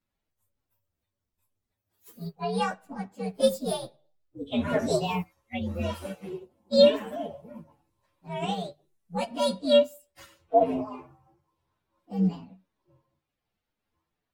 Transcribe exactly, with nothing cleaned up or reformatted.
Imperial to appreciate. You can put me there. Pretty good. Pierce. Alright. What day, Pierce? In there.